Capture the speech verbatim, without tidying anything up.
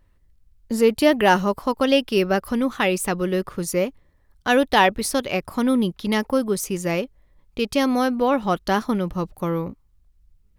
যেতিয়া গ্ৰাহকসকলে কেইবাখনো শাৰী চাবলৈ খোজে আৰু তাৰ পিছত এখনো নিকিনাকৈ গুচি যায় তেতিয়া মই বৰ হতাশ অনুভৱ কৰোঁ।